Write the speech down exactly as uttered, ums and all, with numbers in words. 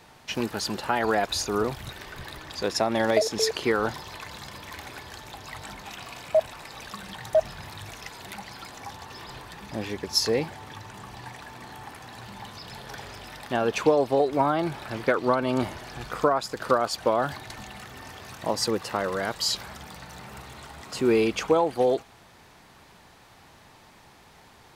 Put some tie wraps through so it's on there nice and secure. As you can see. Now the twelve volt line I've got running across the crossbar, also with tie wraps, to a twelve volt